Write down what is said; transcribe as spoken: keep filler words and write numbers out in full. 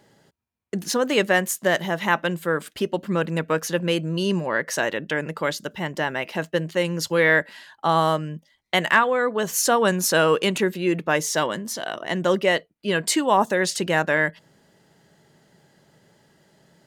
some of the events that have happened for people promoting their books that have made me more excited during the course of the pandemic have been things where um, an hour with so-and-so interviewed by so-and-so, and they'll get, you know, two authors together.